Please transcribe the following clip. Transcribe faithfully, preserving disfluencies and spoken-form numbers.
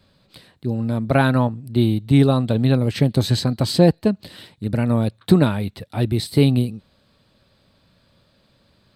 di un brano di Dylan del millenovecentosessantasette. Il brano è Tonight I'll Be Singing.